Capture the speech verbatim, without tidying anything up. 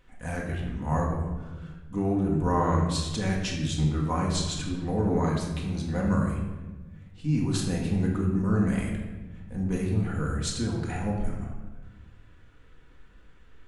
agate and marble, gold and bronze, statues and devices to immortalize the king's memory. He was thanking the good mermaid and begging her still to help him.